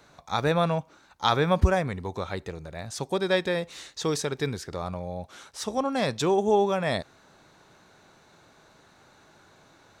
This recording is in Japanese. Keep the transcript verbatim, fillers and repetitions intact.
アベマのアベマプライムに僕は入ってるんでね、そこで大体消費されてるんですけど、あのそこのね情報がね